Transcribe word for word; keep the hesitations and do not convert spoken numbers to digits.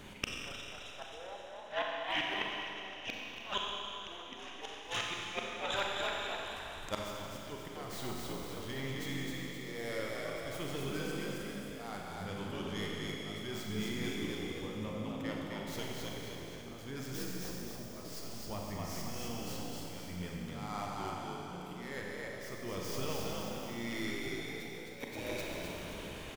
doação e